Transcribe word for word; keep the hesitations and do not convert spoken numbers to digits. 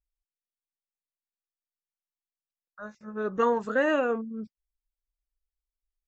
Euh, ben en vrai, euh,